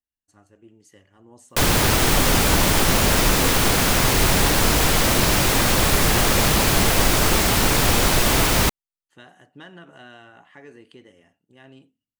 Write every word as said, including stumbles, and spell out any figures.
على سبيل المثال هنوصل فأتمنى بقى حاجة زي كده يعني يعني